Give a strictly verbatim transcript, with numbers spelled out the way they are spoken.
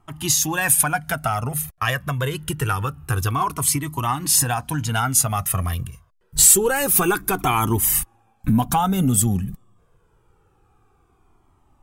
की सूरह फलक का तारुफ, आयत नंबर एक की तिलावत, तर्जमा और तफसीर कुरान सिरातुल जनान समात फरमाएंगे। सूरह फलक का तारुफ, मकाम नुज़ूल।